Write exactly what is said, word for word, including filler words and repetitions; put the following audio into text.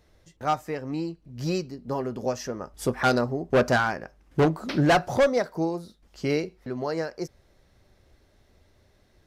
raffermi, guide dans le droit chemin, subhanahu wa ta'ala. Donc la première cause qui est le moyen essentiel